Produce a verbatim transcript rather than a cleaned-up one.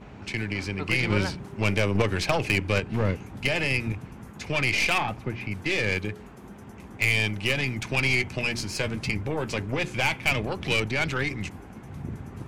opportunities in the game is when Devin Booker's healthy, but right. getting twenty shots, which he did, and getting twenty-eight points and seventeen boards, like with that kind of workload, DeAndre Ayton's